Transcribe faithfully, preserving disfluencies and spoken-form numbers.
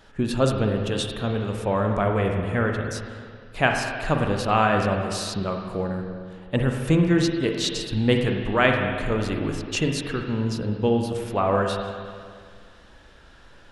whose husband had just come into the farm by way of inheritance, cast covetous eyes on this snug corner, and her fingers itched to make it bright and cozy with chintz curtains and bowls of flowers.